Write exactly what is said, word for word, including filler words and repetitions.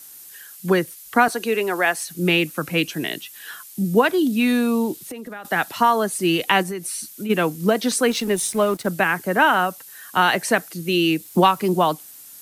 with prosecuting arrests made for patronage. What do you think about that policy as it's, you know, legislation is slow to back it up, uh, except the walking while